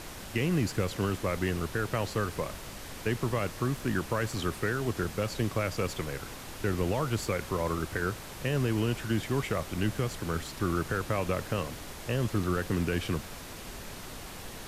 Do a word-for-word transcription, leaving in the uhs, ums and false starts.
Gain these customers by being RepairPal certified. They provide proof that your prices are fair with their best-in-class estimator. They're the largest site for auto repair, and they will introduce your shop to new customers through repair pal dot com and through the recommendation of